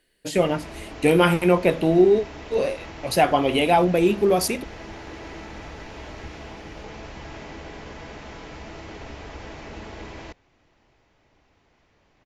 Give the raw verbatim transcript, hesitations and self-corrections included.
mencionas, yo imagino que tú, eh, o sea, cuando llega un vehículo así,